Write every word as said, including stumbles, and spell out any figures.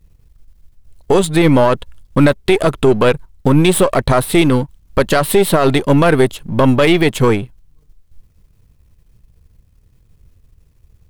ਉਸ ਦੀ ਮੌਤ ਉਨੱਤੀ ਅਕਤੂਬਰ ਉੱਨੀ ਸੌ ਅਠਾਸੀ ਨੂੰ ਪਚਾਸੀ ਸਾਲ ਦੀ ਉਮਰ ਵਿੱਚ ਬੰਬਈ ਵਿੱਚ ਹੋਈ।